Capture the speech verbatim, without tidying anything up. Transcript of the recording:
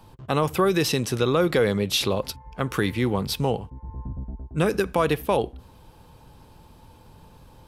and I'll throw this into the logo image slot and preview once more. Note that by default,